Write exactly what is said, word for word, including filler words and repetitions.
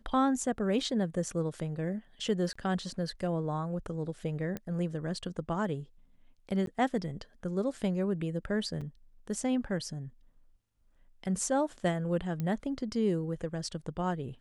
Upon separation of this little finger, should this consciousness go along with the little finger and leave the rest of the body, it is evident the little finger would be the person, the same person, and self then would have nothing to do with the rest of the body.